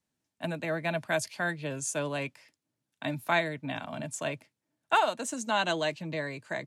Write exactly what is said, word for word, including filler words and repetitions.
and that they were going to press charges. So, like, I'm fired now. And it's like, oh, this is not a legendary Craig